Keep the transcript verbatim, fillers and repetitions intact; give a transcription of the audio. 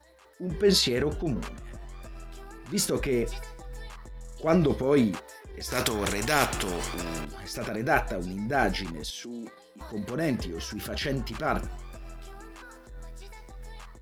un pensiero comune, visto che quando poi è stato redatto, è stata redatta un'indagine sui componenti o sui facenti parte